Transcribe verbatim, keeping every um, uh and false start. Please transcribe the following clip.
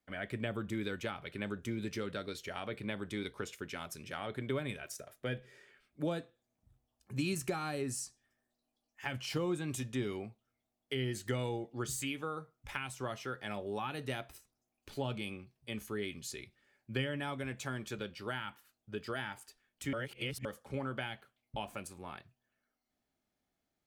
I mean, I could never do their job. I could never do the Joe Douglas job. I could never do the Christopher Johnson job. I couldn't do any of that stuff. But what these guys have chosen to do is go receiver, pass rusher, and a lot of depth plugging in free agency. They're now going to turn to the draft, the draft to a cornerback offensive line.